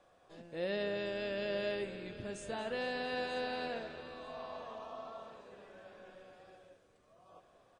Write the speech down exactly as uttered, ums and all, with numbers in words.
ای پسر